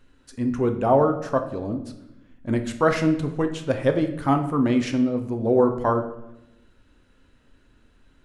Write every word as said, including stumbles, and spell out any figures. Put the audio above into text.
into a dour truculence, an expression to which the heavy conformation of the lower part